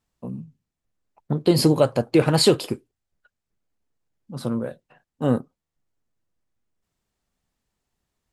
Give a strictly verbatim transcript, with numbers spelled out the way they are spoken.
うん、本当にすごかったっていう話を聞く。まあそのぐらい。うん。